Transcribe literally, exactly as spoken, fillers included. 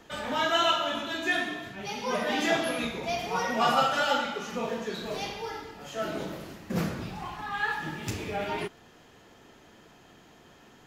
Mai da la păi, du-te în centru. Du-te în centru, Nico. Acum, asta te la Nico și du-te în centru. Așa, Nico.